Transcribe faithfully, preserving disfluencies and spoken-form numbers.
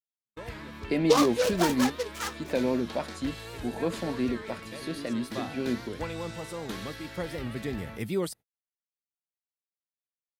Emilio Fuseli quitte alors le parti pour refonder le Parti socialiste d'Uruguay.